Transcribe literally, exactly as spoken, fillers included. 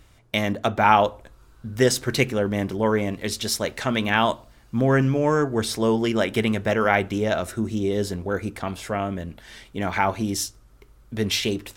and about this particular Mandalorian is just like coming out more and more. We're slowly like getting a better idea of who he is and where he comes from, and you know how he's been shaped